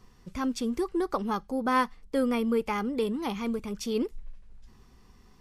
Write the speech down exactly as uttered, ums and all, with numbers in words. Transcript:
thăm chính thức nước Cộng hòa Cuba từ ngày mười tám đến ngày hai mươi tháng chín.